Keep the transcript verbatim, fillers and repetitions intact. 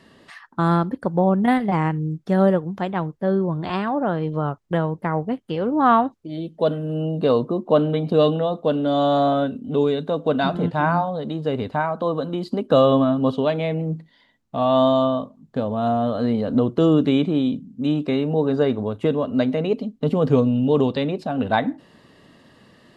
Ờ, pickleball á là chơi là cũng phải đầu tư quần áo rồi vợt đồ cầu các kiểu đúng không? Thì quần kiểu cứ quần bình thường nữa, quần ờ, đùi tôi quần áo thể Ừ. thao rồi đi giày thể thao, tôi vẫn đi sneaker. Mà một số anh em ờ, kiểu mà gọi gì nhỉ? Đầu tư tí thì đi cái mua cái giày của bọn chuyên bọn đánh tennis ý. Nói chung là thường mua đồ tennis sang để đánh.